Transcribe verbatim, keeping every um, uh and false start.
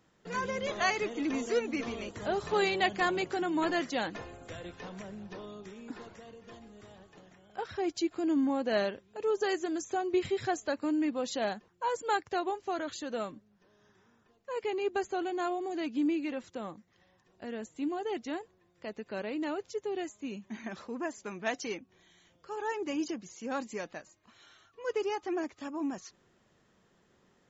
نداری غیر تلویزیون ببینی؟ خو اینا کم میکنم مادر جان. آخه چی کنم مادر؟ روزای زمستان بیخی خسته کن می باشه. از مکتبم فارغ شدم. اگه نی به سال نو مودگی می گرفتم. راستی مادر جان؟ که تو کارای نوت چطور هستی؟ خوب هستم بچیم. کارایم ده ایجا بسیار زیاد است. مدیریت مکتبم است.